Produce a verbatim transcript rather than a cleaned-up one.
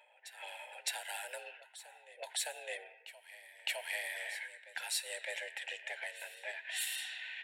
어, 잘아는 목사님, 목사님 교회, 교회 가서 예배를 드릴 때가 있는데